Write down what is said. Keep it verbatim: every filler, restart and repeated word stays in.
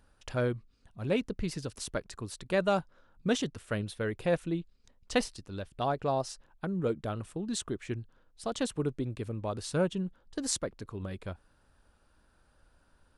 At home, I laid the pieces of the spectacles together, measured the frames very carefully, tested the left eyeglass, and wrote down a full description such as would have been given by the surgeon to the spectacle maker.